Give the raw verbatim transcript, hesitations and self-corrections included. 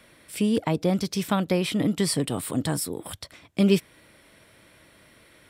Phi Identity Foundation in Düsseldorf untersucht. Inwiefern